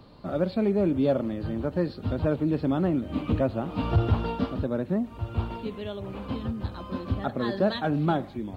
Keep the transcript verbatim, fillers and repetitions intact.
Haber salido el viernes, entonces pasar el fin de semana en casa, ¿no te parece? Sí, pero algunos quieren aprovechar, aprovechar al máximo.